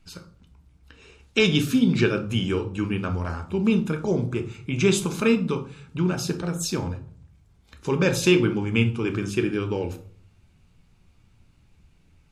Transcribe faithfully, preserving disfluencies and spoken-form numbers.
Egli finge l'addio di un innamorato mentre compie il gesto freddo di una separazione. Flaubert segue il movimento dei pensieri di Rodolphe.